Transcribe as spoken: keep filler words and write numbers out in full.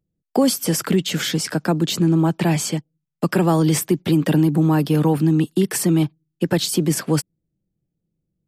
Костя, скрючившись, как обычно на матрасе, покрывал листы принтерной бумаги ровными иксами и почти без хвоста.